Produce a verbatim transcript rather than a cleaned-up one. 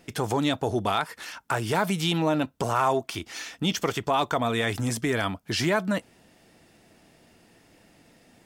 to vonia po hubách a ja vidím len plávky. Nič proti plávkam, ale ja ich nezbieram. Žiadne